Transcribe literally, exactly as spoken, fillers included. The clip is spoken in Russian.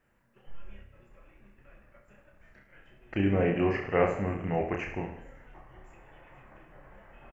ты найдешь красную кнопочку